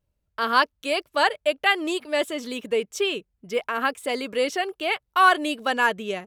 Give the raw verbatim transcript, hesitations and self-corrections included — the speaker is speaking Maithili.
अहाँक केक पर एकटा नीक मैसेज लिखि दैत छी जे अहाँक सेलिब्रेशनकेँ आओर नीक बना दिअय।